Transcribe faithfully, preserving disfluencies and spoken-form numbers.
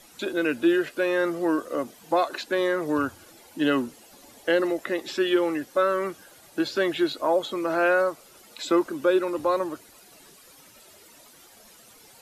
sitting in a deer stand, where a box stand where, you know, animal can't see you on your phone. This thing's just awesome to have. Soaking bait on the bottom of